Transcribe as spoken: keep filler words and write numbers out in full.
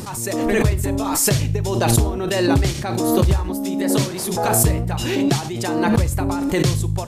Frequenze basse, devo dar suono della mecca. Custodiamo sti tesori su cassetta. Da Digianna questa parte do supporto.